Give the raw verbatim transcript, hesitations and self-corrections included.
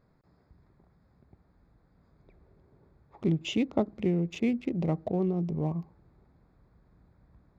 включи как приручить дракона два